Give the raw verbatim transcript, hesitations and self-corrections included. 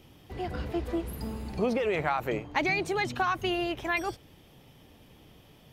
Get me a coffee, please. Who's getting me a coffee? I drank too much coffee. Can I go